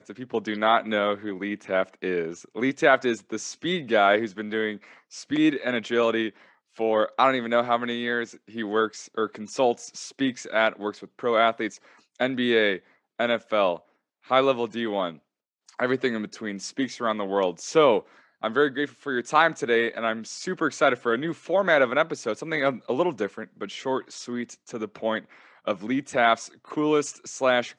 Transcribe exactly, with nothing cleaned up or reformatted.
So people do not know who Lee Taft is. Lee Taft is the speed guy who's been doing speed and agility for I don't even know how many years. He works or consults, speaks at, works with pro athletes, N B A, N F L, high-level D one, everything in between, speaks around the world. So I'm very grateful for your time today, and I'm super excited for a new format of an episode, something a, a little different, but short, sweet, to the point, of Lee Taft's coolest slash